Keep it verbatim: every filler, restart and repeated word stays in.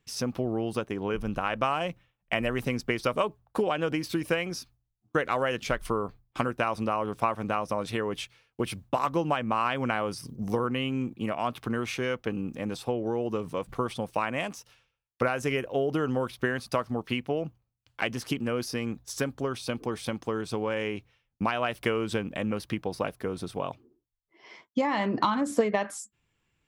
simple rules that they live and die by, and everything's based off, oh, cool, I know these three things. Great, I'll write a check for one hundred thousand dollars or five hundred thousand dollars here, which which boggled my mind when I was learning, you know, entrepreneurship and, and this whole world of, of personal finance. But as I get older and more experienced and talk to more people, I just keep noticing simpler, simpler, simpler is the way my life goes and, and most people's life goes as well. Yeah. And honestly, that's